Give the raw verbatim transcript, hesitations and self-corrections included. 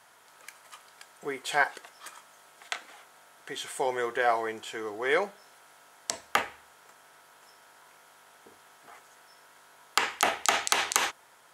we tap a piece of four mil dowel into a wheel.